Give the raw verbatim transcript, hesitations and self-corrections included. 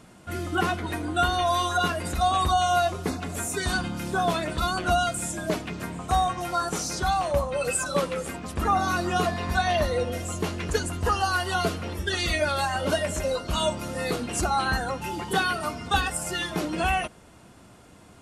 Like we know that it's over, ship going under, ship over my shoulders. So just put on your face, just put on your fear, and let's open time.